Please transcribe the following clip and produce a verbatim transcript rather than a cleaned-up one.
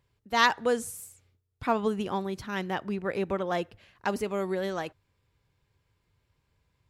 that was probably the only time that we were able to like, I was able to really like